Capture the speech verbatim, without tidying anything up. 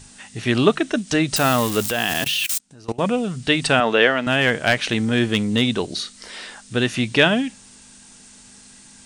If you look at the detail of the dash, there's a lot of detail there, and they are actually moving needles. But if you go